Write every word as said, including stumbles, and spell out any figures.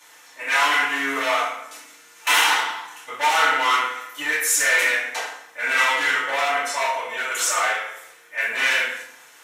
And now I'm going to do uh, the bottom one, get it set in, and then I'll do the bottom and top on the other side, and then